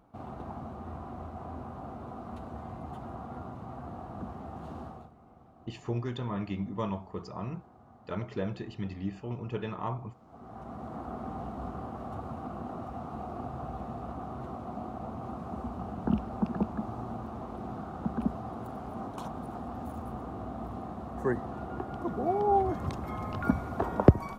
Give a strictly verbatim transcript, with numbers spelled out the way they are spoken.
Ich funkelte mein Gegenüber noch kurz an, dann klemmte ich mir die Lieferung unter den Arm und Free.